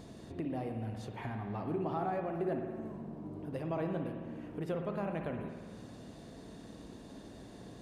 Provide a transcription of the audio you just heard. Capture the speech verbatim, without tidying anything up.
ഇല്ല എന്നാണ്. സുബ്ഹാനല്ലാഹ്. ഒരു മഹാനായ പണ്ഡിതൻ അദ്ദേഹം പറയുന്നുണ്ട്, ഒരു ചെറുപ്പക്കാരനെ കണ്ടു.